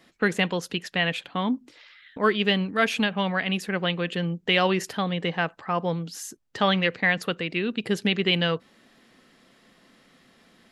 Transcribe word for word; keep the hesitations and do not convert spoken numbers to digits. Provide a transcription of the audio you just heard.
for example, speak Spanish at home, or even Russian at home, or any sort of language. And they always tell me they have problems telling their parents what they do because maybe they know